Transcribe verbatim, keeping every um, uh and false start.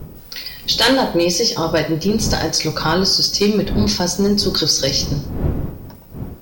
Standardmäßig arbeiten Dienste als lokales System mit umfassenden Zugriffsrechten.